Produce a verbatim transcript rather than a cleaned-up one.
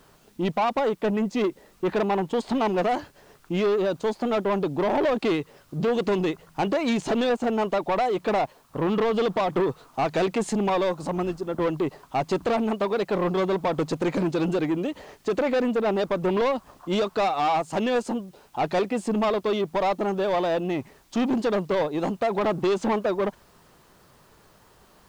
ఈ పాప ఇక్కడి నుంచి ఇక్కడ మనం చూస్తున్నాం కదా, ఈ చూస్తున్నటువంటి గృహలోకి దూకుతుంది. అంటే ఈ సన్నివేశాన్ని అంతా కూడా ఇక్కడ రెండు రోజుల పాటు ఆ కల్కి సినిమాలో సంబంధించినటువంటి ఆ చిత్రాన్ని అంతా కూడా ఇక్కడ రెండు రోజుల పాటు చిత్రీకరించడం జరిగింది. చిత్రీకరించిన నేపథ్యంలో ఈ యొక్క ఆ సన్నివేశం ఆ కల్కి సినిమాలతో ఈ పురాతన దేవాలయాన్ని చూపించడంతో ఇదంతా కూడా దేశం అంతా కూడా